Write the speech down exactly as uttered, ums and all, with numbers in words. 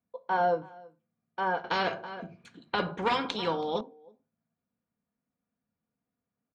of a, a, a bronchiole